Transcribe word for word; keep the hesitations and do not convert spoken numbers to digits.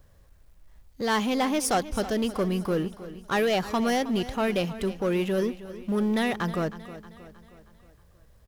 লাহে লাহে চটফটনি কমি গল আৰু এসময়ত নিথৰ দেহটো পৰি ৰল মুন্নাৰ আগত